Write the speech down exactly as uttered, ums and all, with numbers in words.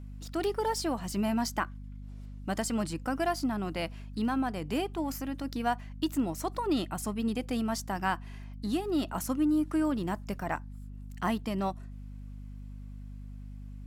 一人暮らしを始めました。私も実家暮らしなので、今までデートをするときはいつも外に遊びに出ていましたが、家に遊びに行くようになってから、相手の